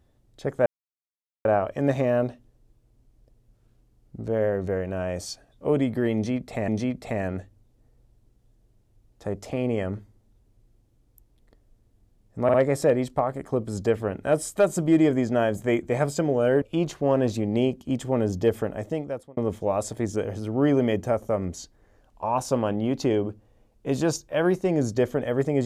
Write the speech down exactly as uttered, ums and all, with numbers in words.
Check that out. In the hand. Very, very nice. O D green G ten, G ten. Titanium. And like I said, each pocket clip is different. That's that's the beauty of these knives. They, they have similarity. Each one is unique. Each one is different. I think that's one of the philosophies that has really made Tough Thumbs awesome on YouTube. It's just everything is different. Everything is